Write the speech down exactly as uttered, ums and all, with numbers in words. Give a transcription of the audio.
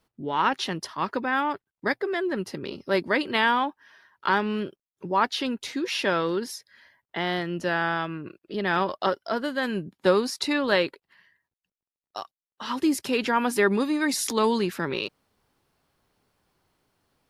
watch and talk about, recommend them to me. Like right now, I'm watching two shows, and um, you know, uh, other than those two, like uh, all these K-dramas, they're moving very slowly for me.